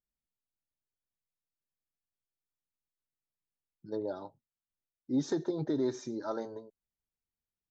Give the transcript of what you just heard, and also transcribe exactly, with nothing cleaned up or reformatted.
Legal. E você tem interesse, além